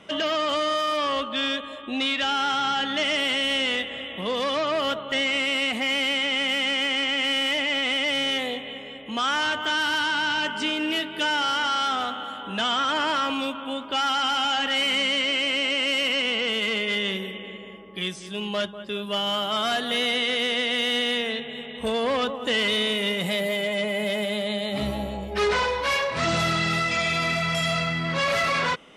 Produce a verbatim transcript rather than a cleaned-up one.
लोग निराले होते हैं, माता जिनका नाम पुकारे, किस्मत वाले होते हैं।